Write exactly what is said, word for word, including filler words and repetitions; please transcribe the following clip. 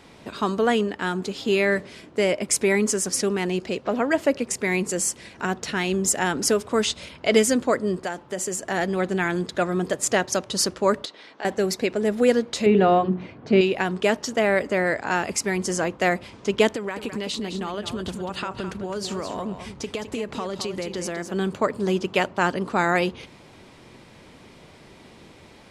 Humbling um, to hear the experiences of so many people, horrific experiences at times. Um, so, of course, it is important that this is a Northern Ireland government that steps up to support uh, those people. They've waited too long to um, get their their uh, experiences out there, to get the recognition, acknowledgement of what happened was wrong, to get the apology they deserve, and importantly, to get that inquiry